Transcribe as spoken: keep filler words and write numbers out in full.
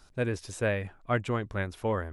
That is to say, our joint plans for him.